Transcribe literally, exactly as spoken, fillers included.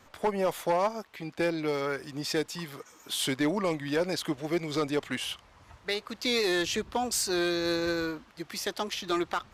Première fois qu'une telle euh, initiative se déroule en Guyane, est-ce que vous pouvez nous en dire plus ? Ben écoutez, euh, je pense, euh, depuis sept ans que je suis dans le parcours,